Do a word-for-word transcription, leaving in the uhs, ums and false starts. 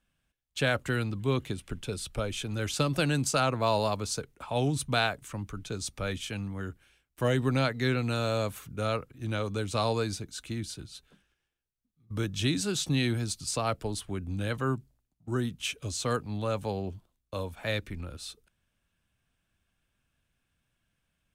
chapter in the book is participation. There's something inside of all of us that holds back from participation. We're afraid we're not good enough. You know, there's all these excuses. But Jesus knew his disciples would never reach a certain level of happiness